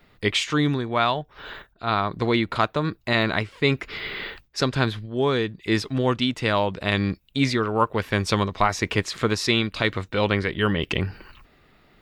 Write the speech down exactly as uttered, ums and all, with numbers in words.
extremely well, uh, the way you cut them. And I think sometimes wood is more detailed and easier to work with than some of the plastic kits for the same type of buildings that you're making.